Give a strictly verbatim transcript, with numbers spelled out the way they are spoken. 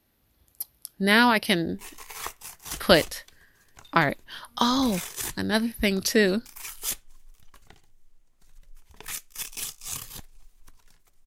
Now I can put art. Oh, another thing too.